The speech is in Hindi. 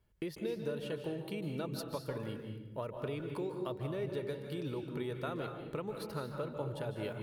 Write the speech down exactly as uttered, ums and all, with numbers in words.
इसने दर्शकों की नब्ज़ पकड़ ली और प्रेम को अभिनय जगत की लोकप्रियता में प्रमुख स्थान पर पहुंचा दिया।